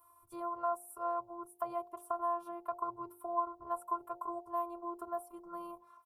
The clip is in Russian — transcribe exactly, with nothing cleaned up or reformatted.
где у нас будут стоять персонажи, какой будет фон, насколько крупно они будут у нас видны.